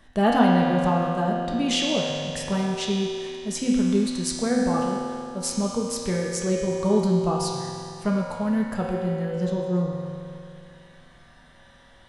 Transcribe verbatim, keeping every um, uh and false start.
"That I never thought of that, to be sure," exclaimed she, as he produced a square bottle of smuggled spirits labelled Golden Wasser from a corner cupboard in their little room.